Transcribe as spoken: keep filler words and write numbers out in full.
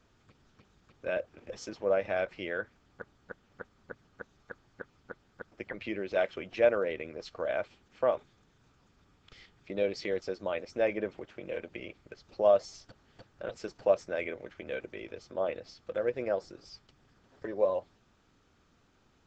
that this is what I have here. The computer is actually generating this graph from. If you notice here it says minus negative, which we know to be this plus, and it says plus negative, which we know to be this minus. But everything else is pretty well